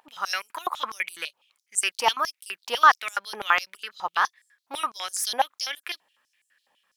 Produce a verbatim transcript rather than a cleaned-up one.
ভয়ংকৰ খবৰ দিলে যেতিয়া মই কেতিয়াও আঁতৰাব নোৱাৰে বুলি ভবা মোৰ বছজনক তেওঁলোকে